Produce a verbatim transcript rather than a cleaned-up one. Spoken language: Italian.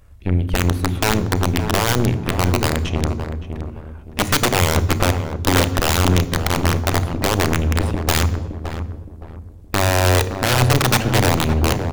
Io mi chiamo Stefano Bombidani e vengo dalla Cina. Ti sei preoccupata della trama e della dell'università? Eh, era sempre piaciuta la lingua,